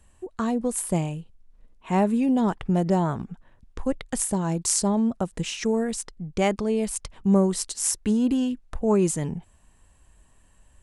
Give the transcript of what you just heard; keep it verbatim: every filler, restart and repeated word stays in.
I will say, have you not, madame, put aside some of the surest, deadliest, most speedy poison